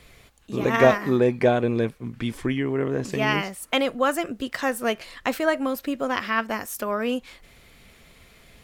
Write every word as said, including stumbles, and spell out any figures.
Yeah. Let God, let God and let be free or whatever that saying yes. is. Yes. And it wasn't because, like, I feel like most people that have that story,